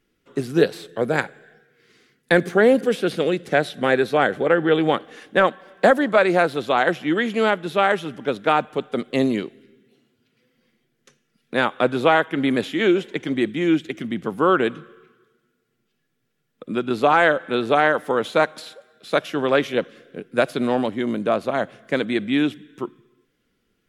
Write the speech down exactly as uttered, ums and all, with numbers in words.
is this or that. And praying persistently tests my desires, what I really want. Now, everybody has desires. The reason you have desires is because God put them in you. Now, a desire can be misused, it can be abused, it can be perverted. The desire, the desire for a sex, sexual relationship, that's a normal human desire. Can it be abused, per,